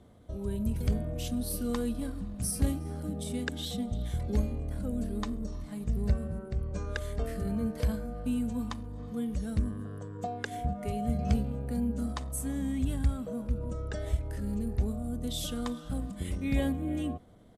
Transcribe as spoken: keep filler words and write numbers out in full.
为你付出所有，最后却是我投入太多。可能他比我温柔，给了你更多自由。可能我的守候让你